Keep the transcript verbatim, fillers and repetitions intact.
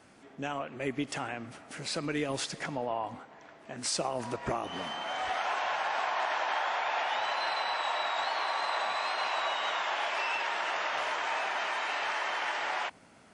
Now it may be time for somebody else to come along and solve the problem.